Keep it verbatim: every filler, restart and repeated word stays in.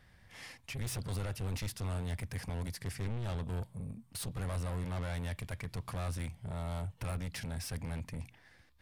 Či vy sa pozeráte len čisto na nejaké technologické firmy, alebo sú pre vás zaujímavé aj nejaké takéto kvázi uh, tradičné segmenty?